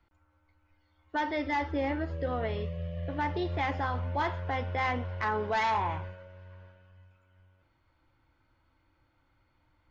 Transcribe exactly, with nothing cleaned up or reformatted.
Throughout the narrative of the story, we find details of what went down and where.